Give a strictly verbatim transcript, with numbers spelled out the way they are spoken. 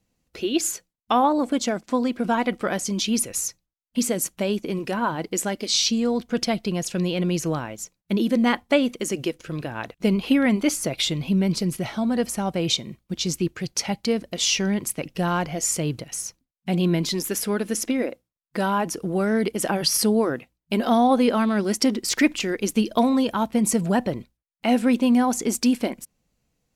peace, all of which are fully provided for us in Jesus. He says faith in God is like a shield protecting us from the enemy's lies, and even that faith is a gift from God. Then here in this section, he mentions the helmet of salvation, which is the protective assurance that God has saved us. And he mentions the sword of the Spirit. God's word is our sword. In all the armor listed, Scripture is the only offensive weapon. Everything else is defense.